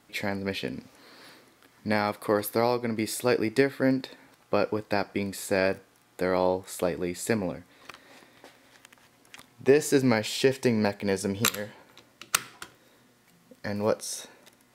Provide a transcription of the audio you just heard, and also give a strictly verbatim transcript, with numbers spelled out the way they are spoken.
transmission. Now of course they're all going to be slightly different, but with that being said, they're all slightly similar. This is my shifting mechanism here, and what's